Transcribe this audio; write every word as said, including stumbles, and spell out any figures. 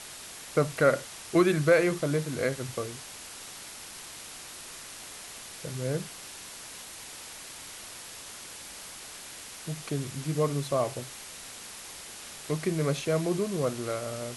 طب ك... قولي الباقي وخليه في الآخر طيب. تمام. ممكن دي برضو صعبة. ممكن نمشيها مدن ولا